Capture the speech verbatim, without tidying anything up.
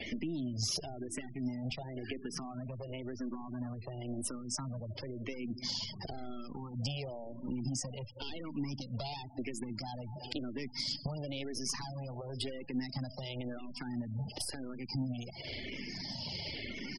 bees uh, this afternoon trying to get this on and get the neighbors involved and everything, and so it sounds like a pretty big uh, ordeal. And he said, if I don't make it back because they've got to, you know, one of the neighbors is highly allergic and that kind of thing, and they're all trying to start like a community.